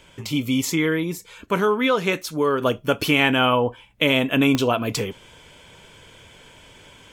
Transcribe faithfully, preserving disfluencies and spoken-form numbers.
T V series, but her real hits were like The Piano and An Angel at My Table.